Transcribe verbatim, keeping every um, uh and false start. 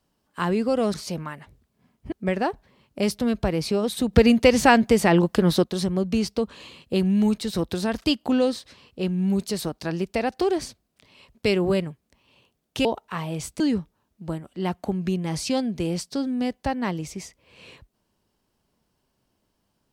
a Vigorós Semana, ¿verdad? Esto me pareció súper interesante, es algo que nosotros hemos visto en muchos otros artículos, en muchas otras literaturas. Pero bueno, ¿qué a este estudio? Bueno, la combinación de estos metaanálisis